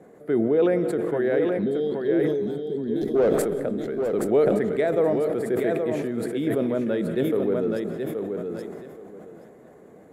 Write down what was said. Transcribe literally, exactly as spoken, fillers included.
Be willing to create more networks of countries that work together on specific issues even when they differ with us.